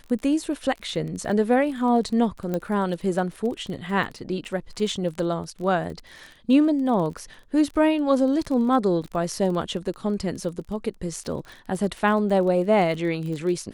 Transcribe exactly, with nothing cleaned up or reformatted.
With these reflections, and a very hard knock on the crown of his unfortunate hat at each repetition of the last word, Newman Noggs, whose brain was a little muddled by so much of the contents of the pocket-pistol as had found their way there during his recent